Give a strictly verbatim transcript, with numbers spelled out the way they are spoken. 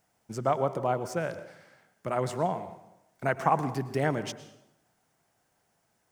It's about what the Bible said. But I was wrong, and I probably did damage.